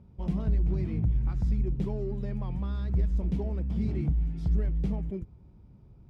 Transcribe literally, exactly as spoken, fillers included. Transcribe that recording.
A hundred with it. I see the goal in my mind. Yes, I'm gonna get it. Strength come from